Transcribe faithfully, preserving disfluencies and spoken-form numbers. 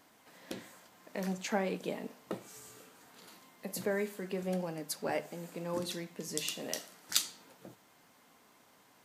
and try again. It's very forgiving when it's wet, and you can always reposition it.